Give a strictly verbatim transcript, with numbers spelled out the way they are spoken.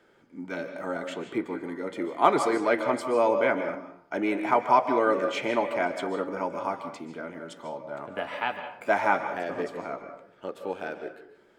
that are actually people are going to go to. Honestly, like Huntsville, Alabama. I mean, how popular are the Channel Cats or whatever the hell the hockey team down here is called now? The Havoc. The Havoc. Havoc. The Huntsville Havoc. Huntsville Havoc.